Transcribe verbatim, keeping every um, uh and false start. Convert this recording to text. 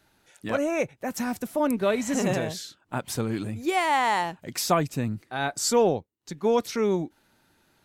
Yep. But hey, that's half the fun, guys, isn't it? Absolutely. Yeah. Exciting. Uh, so, to go through